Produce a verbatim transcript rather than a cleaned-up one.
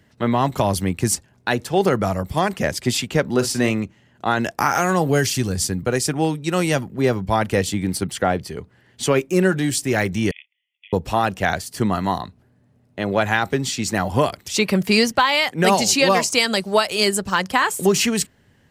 My mom calls me because I told her about our podcast because she kept listening on, I don't know where she listened, but I said, well, you know, you have we have a podcast you can subscribe to. So I introduced the idea of a podcast to my mom. And what happens? She's now hooked. She confused by it? No. Like, did she well, understand, like, what is a podcast? Well, she was